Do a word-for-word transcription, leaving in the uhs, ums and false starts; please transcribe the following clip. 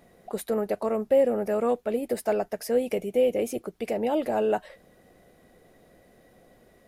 Kustunud ja korrumpeerunud Euroopa Liidus tallatakse õiged ideed ja isikud pigem jalge alla.